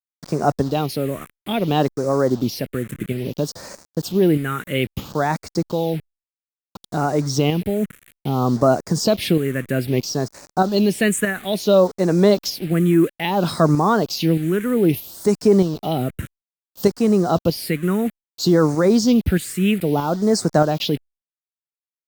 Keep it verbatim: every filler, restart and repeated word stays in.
up and down, so it'll automatically already be separated to begin with. That's that's really not a practical uh, example, um, but conceptually that does make sense. Um, in the sense that also in a mix, when you add harmonics, you're literally thickening up, thickening up a signal. So you're raising perceived loudness without actually